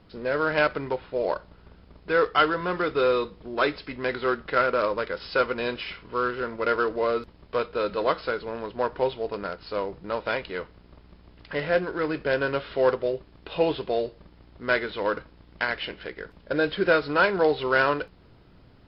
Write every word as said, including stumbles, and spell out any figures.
It's never happened before. There, I remember the Lightspeed Megazord cut uh, like a seven inch version, whatever it was, but the deluxe size one was more posable than that, so no thank you. It hadn't really been an affordable, posable Megazord action figure. And then two thousand nine rolls around,